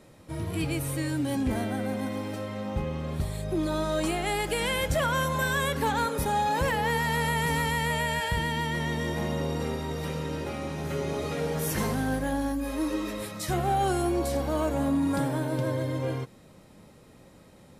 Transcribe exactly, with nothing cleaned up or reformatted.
있으면 나 너에게 정말 감사해. 사랑은 처음처럼 날